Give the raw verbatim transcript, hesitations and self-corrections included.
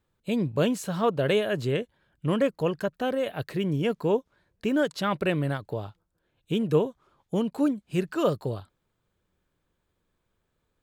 ᱤᱧ ᱵᱟᱹᱧ ᱥᱟᱦᱟᱣ ᱫᱟᱲᱮᱭᱟᱜᱼᱟ ᱡᱮ ᱱᱚᱸᱰᱮ ᱠᱳᱞᱠᱟᱛᱟ ᱨᱮ ᱟᱹᱠᱷᱨᱤᱧᱤᱭᱟᱹ ᱠᱚ ᱛᱤᱱᱟᱹᱜ ᱪᱟᱯ ᱨᱮ ᱢᱮᱱᱟᱜ ᱠᱚᱣᱟ ᱾ ᱤᱧ ᱫᱚ ᱩᱱᱠᱩᱧ ᱦᱤᱨᱠᱟᱹ ᱟᱠᱚᱣᱟ ᱾